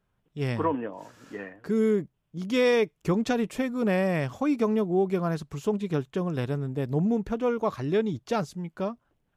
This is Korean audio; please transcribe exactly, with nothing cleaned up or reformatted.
예. 그럼요. 예. 그 이게 경찰이 최근에 허위 경력 의혹에 관해서 불송치 결정을 내렸는데 논문 표절과 관련이 있지 않습니까?